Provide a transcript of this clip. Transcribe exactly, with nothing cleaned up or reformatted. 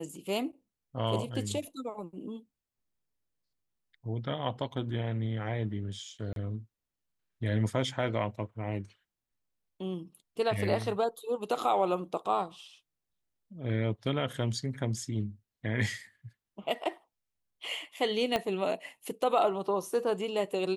دي، فاهم؟ فدي اه ايوه. بتتشاف طبعا. مم. وده اعتقد يعني عادي، مش يعني ما فيهاش حاجة، اعتقد عادي. مم. طلع في الاخر يعني بقى الطيور بتقع ولا ما بتقعش؟ آه، طلع خمسين خمسين يعني. خلينا في الم... في الطبقة المتوسطة دي اللي هتغلب